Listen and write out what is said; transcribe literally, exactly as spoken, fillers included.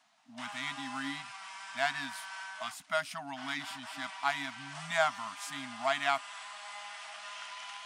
with Andy Reid, that is a special relationship I have never seen right after.